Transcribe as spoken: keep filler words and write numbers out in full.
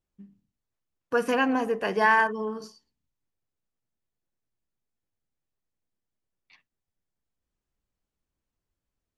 Pues eran más detallados.